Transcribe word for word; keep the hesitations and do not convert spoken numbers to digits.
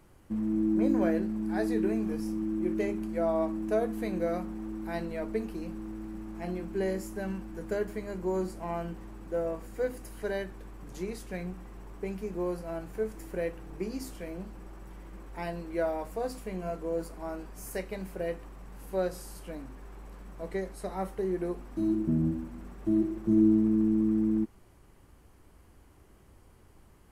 Meanwhile, as you're doing this, you take your third finger and your pinky and you place them. The third finger goes on the fifth fret G string, pinky goes on fifth fret B string, and your first finger goes on second fret first string. Okay, so after you do